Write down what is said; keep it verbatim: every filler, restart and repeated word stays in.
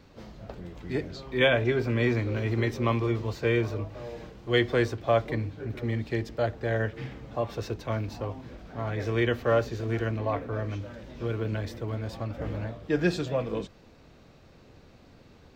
Yeah, yeah, he was amazing. He made some unbelievable saves, and the way he plays the puck and, and communicates back there helps us a ton. So uh, he's a leader for us. He's a leader in the locker room, and it would have been nice to win this one for a minute. Yeah, this is one of those